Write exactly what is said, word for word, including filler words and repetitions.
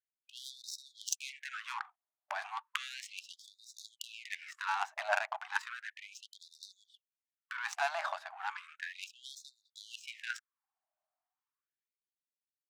Sí, de Nueva York. Bueno, todas registradas en las recopilaciones de principios. Pero está lejos seguramente de las